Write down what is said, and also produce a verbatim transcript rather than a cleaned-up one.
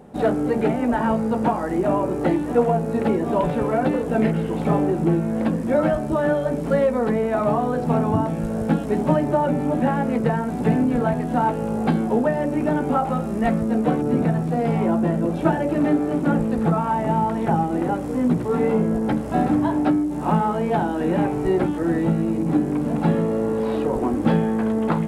Just a game, a house, a party, all the same. The what to be adulterer with the minstrel from his lute. Your real toil and slavery are all his photo op. His bully thugs will pound you down and spin you like a top. Oh, where's he gonna pop up next and what's he gonna say? I'll bet he'll try to convince us not to cry. Ollie, ollie, us in free. Ollie, ollie, us in free.